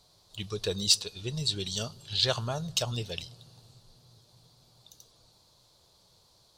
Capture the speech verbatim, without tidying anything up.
du botaniste vénézuélien Germán Carnevali.